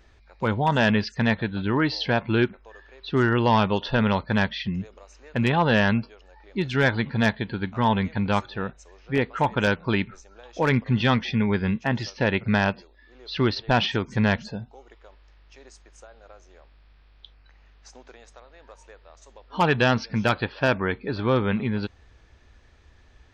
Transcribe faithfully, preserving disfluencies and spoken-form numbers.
where one end is connected to the wrist strap loop through a reliable terminal connection, and the other end is directly connected to the grounding conductor via crocodile clip or in conjunction with an anti-static mat through a special connector. Highly dense conductive fabric is woven into the